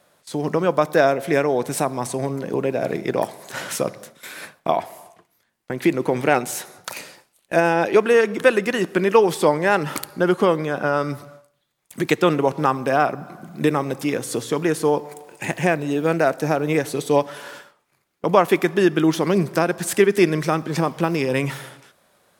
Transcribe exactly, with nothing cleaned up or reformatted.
Så de har jobbat där flera år tillsammans och hon och det där idag. Så att, ja, en kvinnokonferens. Jag blev väldigt gripen i lovsången när vi sjöng vilket underbart namn det är. Det namnet Jesus. Jag blev så hängiven där till Herren Jesus. Och jag bara fick ett bibelord som jag inte hade skrivit in i min planering.